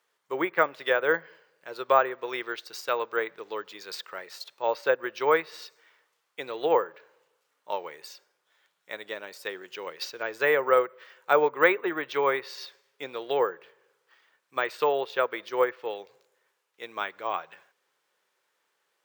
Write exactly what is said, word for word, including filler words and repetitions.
But we come together as a body of believers to celebrate the Lord Jesus Christ. Paul said, rejoice in the Lord always. And again, I say rejoice. And Isaiah wrote, I will greatly rejoice in the Lord. My soul shall be joyful in my God.